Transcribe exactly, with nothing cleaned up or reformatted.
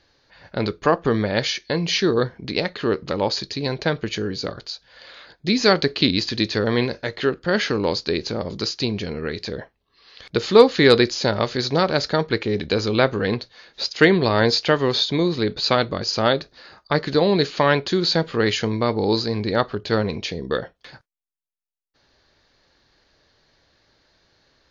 and a proper mesh ensure the accurate velocity and temperature results. These are the keys to determine accurate pressure loss data of the steam generator. The flow field itself is not as complicated as a labyrinth. Streamlines travel smoothly side by side. I could only find two separation bubbles in the upper turning chamber.